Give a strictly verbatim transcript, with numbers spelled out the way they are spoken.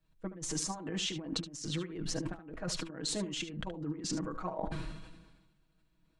From Missus Saunders, she went to Missus Reeves and found a customer as soon as she had told the reason of her call.